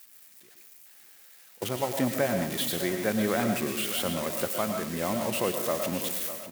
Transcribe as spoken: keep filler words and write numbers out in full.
Osavaltion pääministeri Daniel Andrews sanoi, että pandemia on osoittautunut